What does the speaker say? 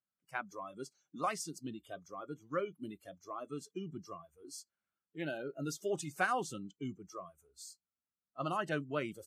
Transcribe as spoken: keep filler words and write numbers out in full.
cab drivers, licensed minicab drivers, rogue minicab drivers, Uber drivers, you know, and there's forty thousand Uber drivers. I mean, I don't wave a